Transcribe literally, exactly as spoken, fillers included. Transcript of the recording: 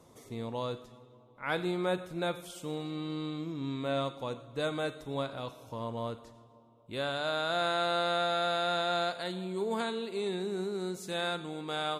علمت نفس ما قدمت وأخرت يا أيها الإنسان ما